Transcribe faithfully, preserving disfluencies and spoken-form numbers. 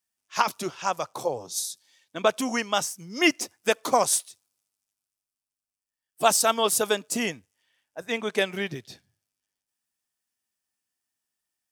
have to have a cause. Number two, we must meet the cost. First Samuel seventeen. I think we can read it.